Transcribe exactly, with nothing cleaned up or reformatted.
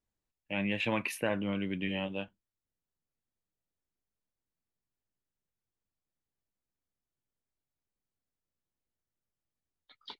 Yani yaşamak isterdim öyle bir dünyada.